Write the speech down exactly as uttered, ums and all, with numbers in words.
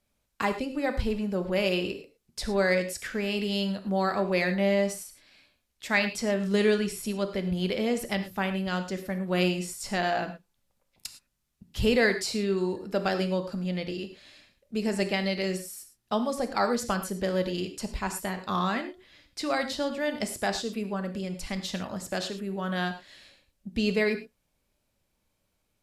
I think we are paving the way towards creating more awareness, trying to literally see what the need is and finding out different ways to cater to the bilingual community. Because again, it is almost like our responsibility to pass that on to our children, especially if we want to be intentional, especially if we want to be very